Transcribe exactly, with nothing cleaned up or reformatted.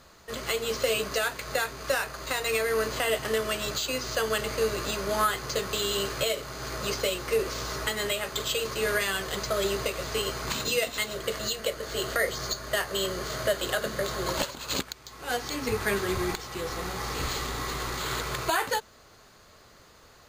And you say duck, duck, duck, patting everyone's head, and then when you choose someone who you want to be it, you say goose, and then they have to chase you around until you pick a seat. You and if you get the seat first, that means that the other person is it. Well, it seems incredibly rude to steal someone's seat. But